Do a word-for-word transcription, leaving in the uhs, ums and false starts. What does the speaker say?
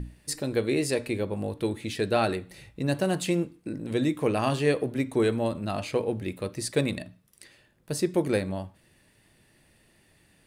Iskanga vezja, ki ga bomo v to hiše dali. In na ta način veliko lažje oblikujemo našo obliko tiskanine. Pa si poglejmo.